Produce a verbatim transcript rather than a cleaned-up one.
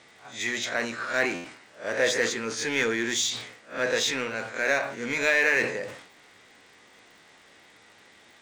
十字架にかかり、私たちの罪を許し、また死の中からよみがえられて、